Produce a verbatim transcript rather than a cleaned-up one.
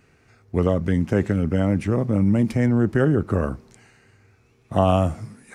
without being taken advantage of, and maintain and repair your car. Uh,